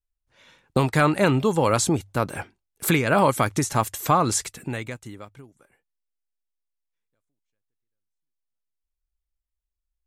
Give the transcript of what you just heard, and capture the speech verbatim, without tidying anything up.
De kan ändå vara smittade. Flera har faktiskt haft falskt negativa prover.